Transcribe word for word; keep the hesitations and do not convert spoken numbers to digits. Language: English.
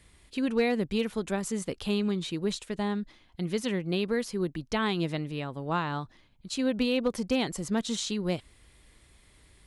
He would wear the beautiful dresses that came when she wished for them, and visit her neighbors who would be dying of envy all the while, and she would be able to dance as much as she wished.